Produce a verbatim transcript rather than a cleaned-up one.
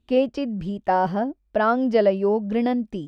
ಕೇಚಿದ್ಭೀತಾಃ ಪ್ರಾಞ್ಜಲಯೋ ಗೃಣನ್ತಿ।